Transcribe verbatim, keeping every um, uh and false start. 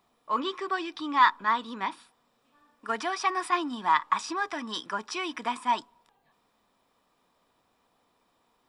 荻窪行きが参ります。ご乗車の際には足元にご注意ください。